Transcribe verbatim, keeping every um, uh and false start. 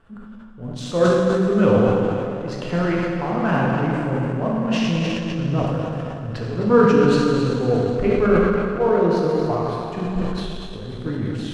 Once started through the mill, is carried automatically from one machine to another until it emerges as a roll of paper or as a box of toothpicks ready for use.